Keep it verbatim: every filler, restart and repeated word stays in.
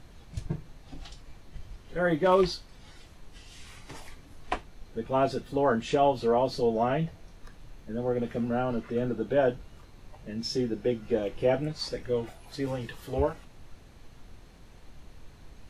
There he goes. The closet floor and shelves are also aligned. And then we're going to come around at the end of the bed and see the big uh, cabinets that go ceiling to floor.